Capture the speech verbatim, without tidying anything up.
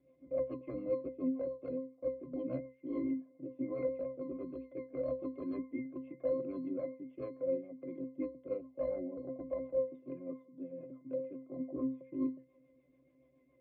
facem noi că sunt foarte, foarte bune și, desigur, aceasta dovedește că atât Electric cât și cadrele didactice care i-au pregătit s-au ocupat foarte serios de, de acest concurs și